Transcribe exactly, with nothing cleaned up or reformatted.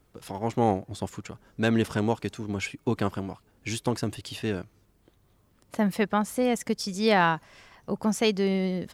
Enfin, franchement, on s'en fout, tu vois. Même les frameworks et tout, moi, je suis aucun framework. Juste tant que ça me fait kiffer. Euh... Ça me fait penser à ce que tu dis à, au conseil de,